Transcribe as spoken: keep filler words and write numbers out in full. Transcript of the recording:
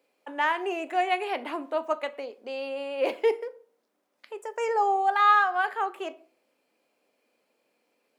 หน้านี้ก็ยังเห็นทำตัวปกติดี ใครจะไปรู้ล่ะว่าเขาคิด